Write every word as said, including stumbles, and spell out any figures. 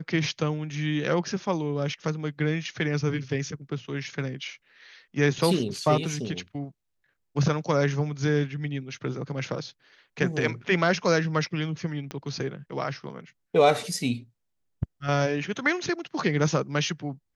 questão de... É o que você falou, eu acho que faz uma grande diferença a vivência com pessoas diferentes. E aí só o Sim, fato sim, de que, sim. tipo, você é num colégio, vamos dizer, de meninos, por exemplo, que é mais fácil. Que é- tem, Uhum. tem mais colégio masculino que feminino, pelo que eu sei, né? Eu acho, pelo menos. Eu acho que sim. Mas eu também não sei muito porquê, engraçado. Mas, tipo,